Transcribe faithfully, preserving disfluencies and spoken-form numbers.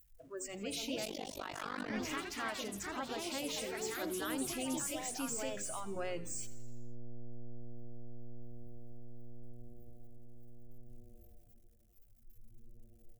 was initiated by Armen Taktarjan's publications from nineteen sixty-six onwards.